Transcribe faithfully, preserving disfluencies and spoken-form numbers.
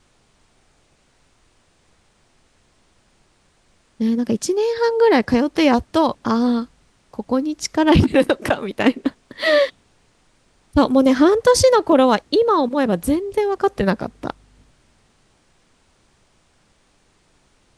ね、なんか一年半ぐらい通ってやっと、ああ、ここに力入れるのか、みたいな。そう、もうね、半年の頃は今思えば全然分かってなかった。